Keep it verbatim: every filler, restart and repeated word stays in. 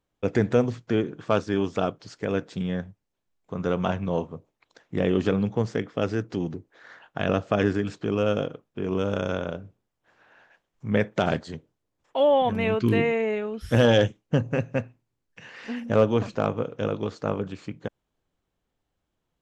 Ela tentando ter- fazer os hábitos que ela tinha quando era mais nova. E aí hoje ela não consegue fazer tudo. Aí ela faz eles pela, pela metade. Oh, É meu muito. Deus. É, ela gostava, ela gostava de ficar